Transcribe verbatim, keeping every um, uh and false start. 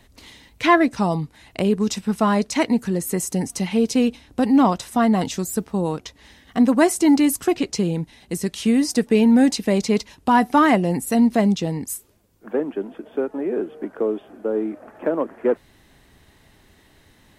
CARICOM, able to provide technical assistance to Haiti but not financial support. And the West Indies cricket team is accused of being motivated by violence and vengeance. Vengeance it certainly is, because they cannot get